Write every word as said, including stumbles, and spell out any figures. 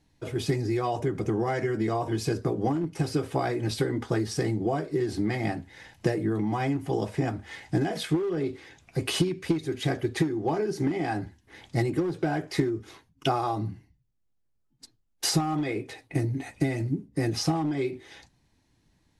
for saying the author, but the writer, the author says, but one testified in a certain place saying, what is man that you're mindful of him? And that's really a key piece of chapter two. What is man? And he goes back to um, Psalm eight, and, and, and Psalm eight